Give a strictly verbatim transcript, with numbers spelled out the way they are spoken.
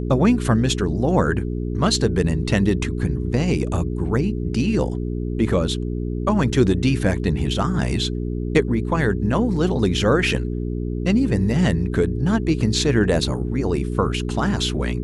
A wink from Mister Lord must have been intended to convey a great deal, because, owing to the defect in his eyes, it required no little exertion, and even then could not be considered as a really first-class wink.